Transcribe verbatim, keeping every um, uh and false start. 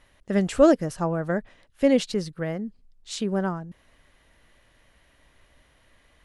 The ventriloquist, however, finished his grin. She went on.